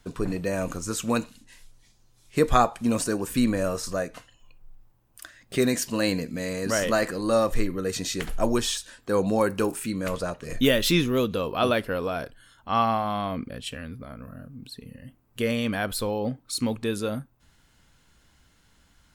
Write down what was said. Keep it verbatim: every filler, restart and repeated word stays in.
and putting it down. Because this one, hip-hop, you know, said with females, like, can't explain it, man. It's right. like a love-hate relationship. I wish there were more dope females out there. Yeah, she's real dope. I like her a lot. Um, Ed Sheeran's not around. Let me see here. Game, Absol, Smoke D Z A.